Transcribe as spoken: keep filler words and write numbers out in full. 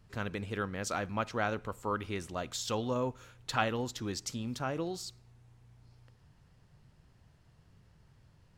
kind of been hit or miss. I've much rather preferred his like solo titles to his team titles.